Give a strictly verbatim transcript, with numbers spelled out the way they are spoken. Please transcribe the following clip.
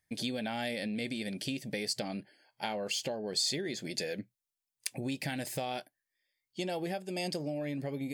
you and I, and maybe even Keith, based on our Star Wars series we did, we kind of thought, you know, we have The Mandalorian probably